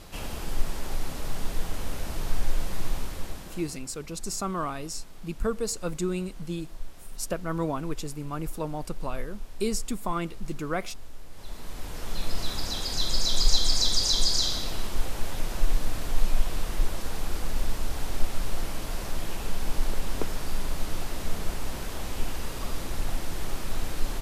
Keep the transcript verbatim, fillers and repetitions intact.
Confusing. So just to summarize, the purpose of doing the step number one, which is the money flow multiplier, is to find the direction